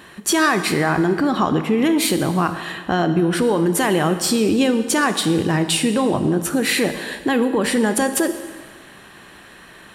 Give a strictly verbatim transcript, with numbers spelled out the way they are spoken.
价值啊，能更好的去认识的话，呃，比如说我们在聊基于业务价值来驱动我们的测试，那如果是呢，在这